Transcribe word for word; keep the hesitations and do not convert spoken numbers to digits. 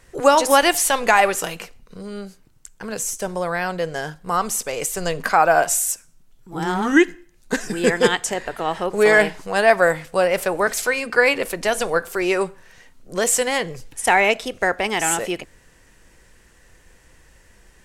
Well, just, what if some guy was like, mm, I'm going to stumble around in the mom space and then caught us? Well, we are not typical, hopefully. We're, whatever. Well, if it works for you, great. If it doesn't work for you, listen in. Sorry, I keep burping. I don't know if you can.